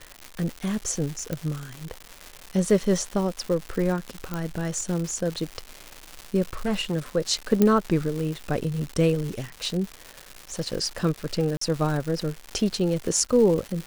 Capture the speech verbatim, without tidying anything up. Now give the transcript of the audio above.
an absence of mind, as if his thoughts were preoccupied by some subject, the oppression of which could not be relieved by any daily action, such as comforting the survivors or teaching at the school, and